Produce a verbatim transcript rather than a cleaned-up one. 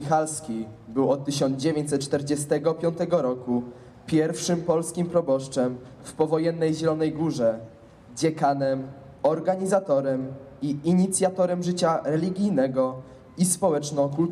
Michalski był od tysiąc dziewięćset czterdziestego piątego roku pierwszym polskim proboszczem w powojennej Zielonej Górze, dziekanem, organizatorem i inicjatorem życia religijnego i społeczno-kulturowego.